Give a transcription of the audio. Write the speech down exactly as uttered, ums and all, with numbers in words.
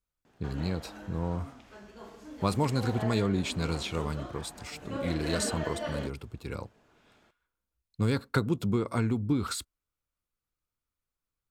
Или нет, но, возможно, это какое-то мое личное разочарование просто, что или я сам просто надежду потерял. Но я как будто бы о любых